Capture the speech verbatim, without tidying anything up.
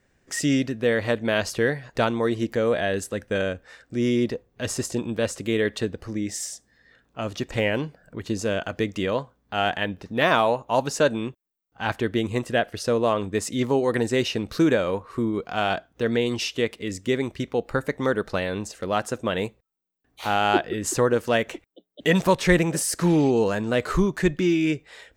succeed their headmaster, Don Morihiko, as like the lead assistant investigator to the police of Japan, which is a, a big deal. Uh, and now, all of a sudden, after being hinted at for so long, this evil organization, Pluto, who uh, their main shtick is giving people perfect murder plans for lots of money, uh, is sort of like infiltrating the school and like who could be